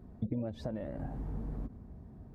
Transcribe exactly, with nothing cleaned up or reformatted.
行きましたね。